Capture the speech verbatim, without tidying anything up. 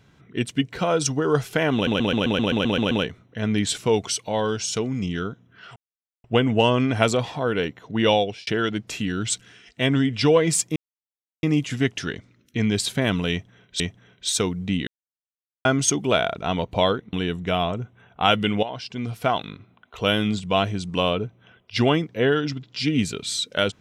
It's because we're a family, and these folks are so near. When one has a heartache, we all share the tears and rejoice in each victory in this family so dear. I'm so glad I'm a part of God. I've been washed in the fountain, cleansed by his blood, joint heirs with Jesus as